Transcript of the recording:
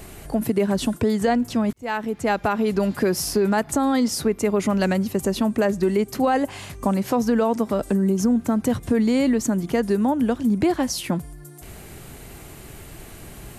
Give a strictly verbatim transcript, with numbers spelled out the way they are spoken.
Confédération paysanne qui ont été arrêtés à Paris donc ce matin. Ils souhaitaient rejoindre la manifestation place de l'Étoile. Quand les forces de l'ordre les ont interpellés, le syndicat demande leur libération.